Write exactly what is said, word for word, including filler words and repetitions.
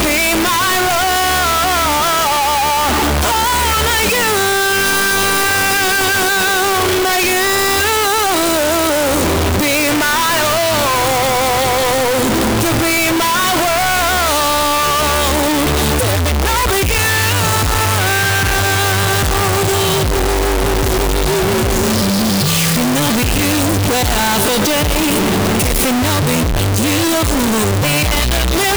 be my Lord. Only you, may you be my all, to be my world. Only you. Can I be you where I day? Can I be you? The enemy